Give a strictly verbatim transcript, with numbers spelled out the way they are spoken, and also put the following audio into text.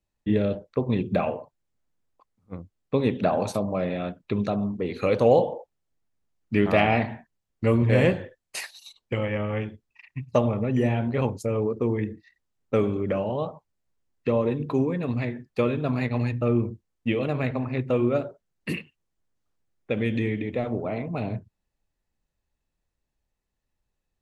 Đi ờ, tốt nghiệp đậu. Ừ. Tốt nghiệp đậu xong rồi ờ, trung tâm bị khởi tố, điều À, tra, ngưng hết. ok. Trời ơi. Xong rồi nó giam cái hồ sơ của tôi từ đó cho đến cuối năm hai cho đến năm hai không hai tư. Giữa năm hai không hai tư á, tại vì điều điều tra vụ án mà.